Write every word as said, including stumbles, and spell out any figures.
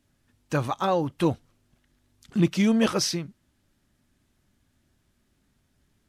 תבעה אותו לקיום יחסים.